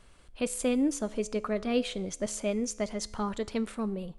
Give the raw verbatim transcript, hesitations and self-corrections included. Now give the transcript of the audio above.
His sins of his degradation is the sins that has parted him from me.